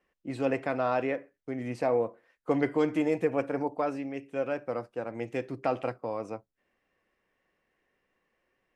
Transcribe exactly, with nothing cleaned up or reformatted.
Isole Canarie, quindi diciamo come continente potremmo quasi mettere, però chiaramente è tutt'altra cosa.